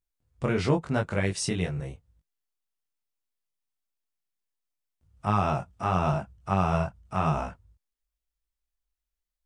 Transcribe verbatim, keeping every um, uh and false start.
Прыжок на край Вселенной. А, а, а, а.